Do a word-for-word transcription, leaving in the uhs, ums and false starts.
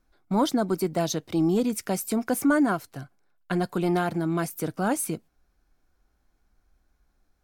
Можно будет даже примерить костюм космонавта, а на кулинарном мастер-классе